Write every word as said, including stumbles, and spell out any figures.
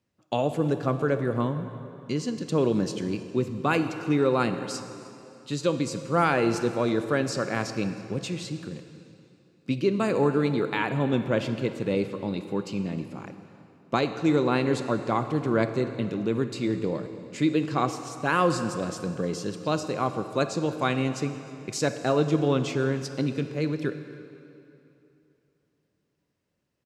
All from the comfort of your home isn't a total mystery with Byte clear aligners. Just don't be surprised if all your friends start asking, what's your secret? Begin by ordering your at-home impression kit today for only fourteen ninety-five. Byte clear aligners are doctor-directed and delivered to your door. Treatment costs thousands less than braces, plus they offer flexible financing, accept eligible insurance, and you can pay with your